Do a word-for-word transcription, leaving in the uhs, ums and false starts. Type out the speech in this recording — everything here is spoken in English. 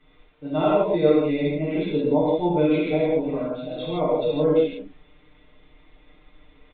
The Nile field gained interest in multiple venture capital firms as well as origin.